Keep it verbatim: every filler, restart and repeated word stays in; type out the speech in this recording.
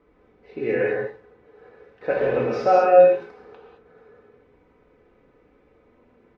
Here, cut in on the side.